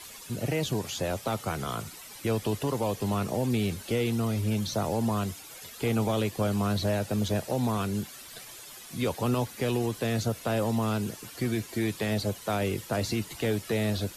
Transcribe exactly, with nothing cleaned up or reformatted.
resursseja takanaan. Joutuu turvautumaan omiin keinoihinsa, omaan keinovalikoimaansa ja tämmöiseen omaan joko nokkeluuteensa tai omaan kyvykkyyteensä tai, tai sitkeyteensä